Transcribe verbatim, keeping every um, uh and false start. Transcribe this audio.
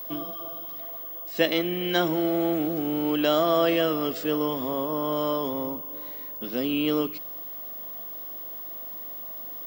فإنه لا يغفرها غيرك.